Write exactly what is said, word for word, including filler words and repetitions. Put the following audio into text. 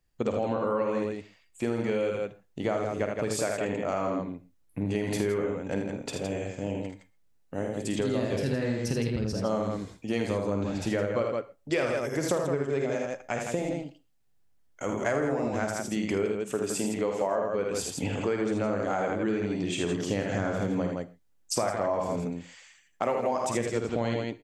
with the homer early, feeling good. You got you got to play second um, in game two and, and, and today, I think. Right? D J was yeah, today, today he plays second. Um, the game's all blended together. But, but yeah, like, like good start for everything. I, I think everyone has to be good for this team to go far, but it's just, you know, Gleyber's another guy that we really need this year. We can't have him like, like slack off. And I don't want to get to the point